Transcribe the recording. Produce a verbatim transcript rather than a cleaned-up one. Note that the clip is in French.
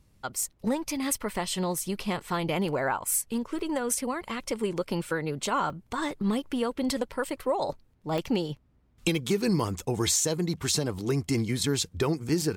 LinkedIn has professionals you can't find anywhere else, including those who aren't actively looking for a new job, but might be open to the perfect role, like me. In a given month, over seventy percent of LinkedIn users don't visit